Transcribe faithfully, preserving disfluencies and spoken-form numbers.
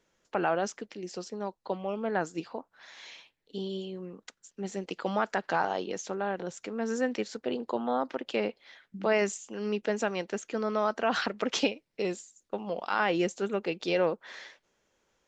palabras que utilizó, sino cómo me las dijo. Y mm, me sentí como atacada y eso la verdad es que me hace sentir súper incómoda porque pues mi pensamiento es que uno no va a trabajar porque es como, ay, esto es lo que quiero.